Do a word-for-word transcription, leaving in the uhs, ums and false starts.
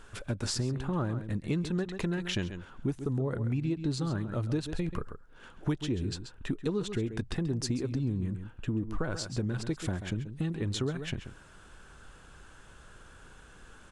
at the same time an intimate connection with the more immediate design of this paper, which is to illustrate the tendency of the Union to repress domestic faction and insurrection.